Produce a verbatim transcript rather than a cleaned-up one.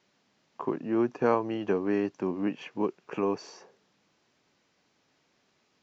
could you tell me the way to Ridgewood Close